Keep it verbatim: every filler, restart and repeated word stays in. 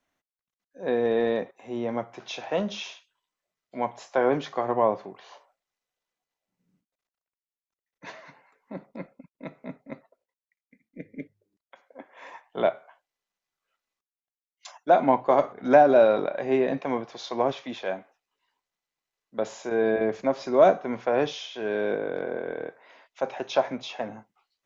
آه، هي ما بتتشحنش وما بتستخدمش كهرباء على طول. لا. لا ما هو كه... لا, لا لا لا هي انت ما بتوصلهاش فيشة يعني. بس آه، في نفس الوقت ما فيهاش آه، فتحة شحن تشحنها.